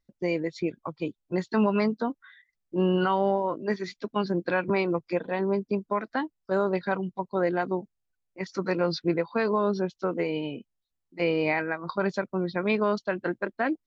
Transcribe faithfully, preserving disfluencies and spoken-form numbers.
de decir, ok, en este momento no necesito concentrarme en lo que realmente importa, puedo dejar un poco de lado esto de los videojuegos, esto de, de a lo mejor estar con mis amigos, tal, tal, tal, tal,